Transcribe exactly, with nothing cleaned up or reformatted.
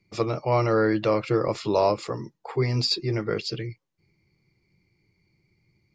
of an honorary Doctor of Law from Queen's University.